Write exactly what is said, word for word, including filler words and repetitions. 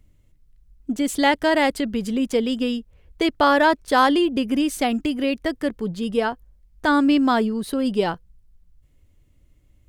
जिसलै घरै च बिजली चली गेई ते पारा चाली डिग्री सैंटीग्रेड तक्कर पुज्जी गेआ तां में मायूस होई गेआ।